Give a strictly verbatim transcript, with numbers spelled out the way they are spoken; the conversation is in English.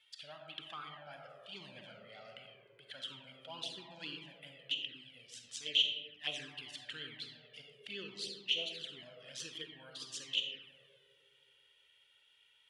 cannot be defined by the feeling of unreality, because when we falsely believe that image to be a sensation, as in the case of dreams, it feels just as real as if it were a sensation.